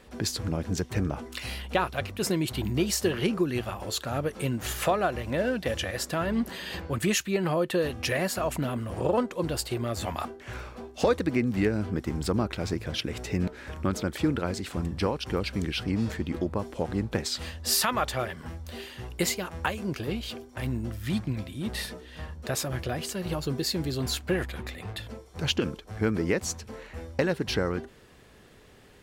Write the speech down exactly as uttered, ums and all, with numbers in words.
bis zum neunten September. Ja, da gibt es nämlich die nächste reguläre Ausgabe in voller Länge, der Jazztime. Und wir spielen heute Jazzaufnahmen rund um das Thema Sommer. Heute beginnen wir mit dem Sommerklassiker schlechthin, neunzehnhundertvierunddreißig von George Gershwin geschrieben für die Oper Porgy and Bess. Summertime ist ja eigentlich ein Wiegenlied, das aber gleichzeitig auch so ein bisschen wie so ein Spiritual klingt. Das stimmt. Hören wir jetzt Ella Fitzgerald